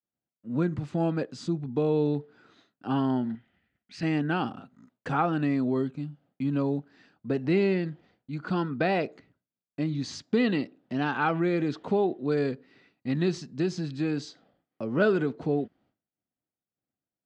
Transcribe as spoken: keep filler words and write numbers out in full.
wouldn't perform at the Super Bowl, um, saying, nah, Colin ain't working, you know. But then you come back and you spin it. And I, I read this quote where, and this this is just a relative quote.